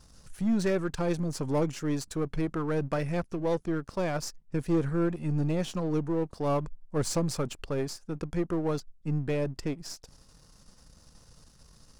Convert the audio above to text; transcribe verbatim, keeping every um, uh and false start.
Few's advertisements of luxuries to a paper read by half the wealthier class if he had heard in the National Liberal Club or some such place that the paper was in bad taste.